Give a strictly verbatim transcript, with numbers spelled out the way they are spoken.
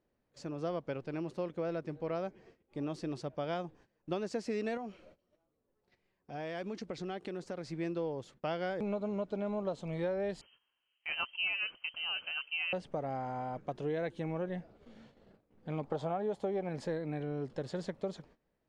Se nos daba, pero tenemos todo lo que va de la temporada que no se nos ha pagado. ¿Dónde está ese dinero? Eh, hay mucho personal que no está recibiendo su paga. No, no tenemos las unidades para patrullar aquí en Morelia. En lo personal yo estoy en el, en el tercer sector.